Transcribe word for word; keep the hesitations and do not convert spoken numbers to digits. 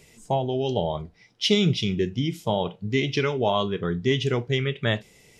Follow along. Changing the default digital wallet or digital payment method